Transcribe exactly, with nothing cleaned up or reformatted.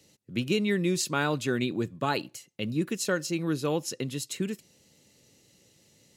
Begin your new smile journey with Byte, and you could start seeing results in just two to three